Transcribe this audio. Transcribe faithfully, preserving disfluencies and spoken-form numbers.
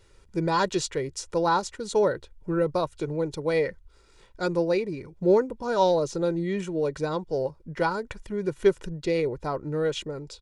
The magistrates, the last resort, were rebuffed and went away, and the lady, warned by all as an unusual example, dragged through the fifth day without nourishment.